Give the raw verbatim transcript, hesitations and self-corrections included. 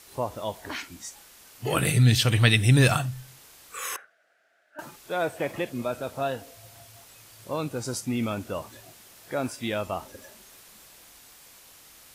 Pforte aufgespießt. Boah, der Himmel, schaut euch mal den Himmel an. Da ist der Klippenwasserfall. Und es ist niemand dort. Ganz wie erwartet.